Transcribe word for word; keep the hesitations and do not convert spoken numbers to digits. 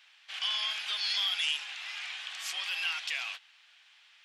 On the money for the knockout.